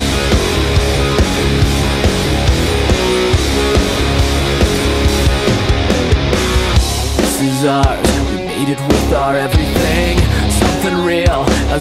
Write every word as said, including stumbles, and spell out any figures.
This is ours, we made it with our everything. Something real.